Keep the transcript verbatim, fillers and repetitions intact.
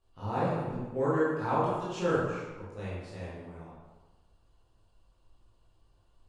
I have been ordered out of the church, proclaimed Samuel.